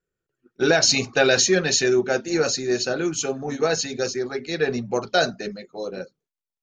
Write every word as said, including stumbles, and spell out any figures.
Las instalaciones educativas y de salud son muy básicas y requieren importantes mejoras.